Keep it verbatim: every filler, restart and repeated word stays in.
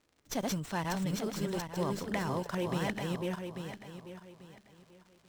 trả trừng phạt lĩnh vực du lịch của quốc đảo Caribbean.